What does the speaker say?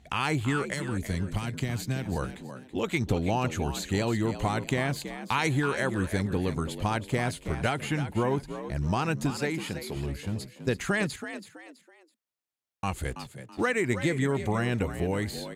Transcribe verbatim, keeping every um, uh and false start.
I Hear Everything Podcast Network. Looking to launch or scale your podcast? I Hear Everything delivers podcast production, growth, and monetization solutions that transfer profit. Ready to give your brand a voice?